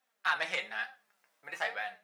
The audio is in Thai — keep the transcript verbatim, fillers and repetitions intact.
อ่ะไม่เห็นนะไม่ได้ใส่แว่น